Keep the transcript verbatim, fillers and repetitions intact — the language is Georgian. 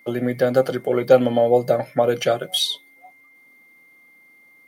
ლიმიდან და ტრიპოლიდან მომავალ დამხმარე ჯარებს.